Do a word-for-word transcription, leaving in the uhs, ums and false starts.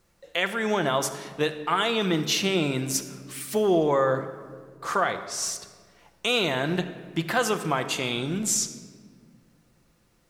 everyone else that I am in chains for Christ. And because of my chains,